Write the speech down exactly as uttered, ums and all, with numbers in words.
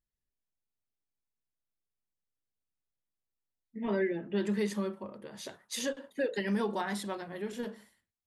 挺好的人，对，就可以成为朋友，对，是啊，其实就感觉没有关系吧，感觉就是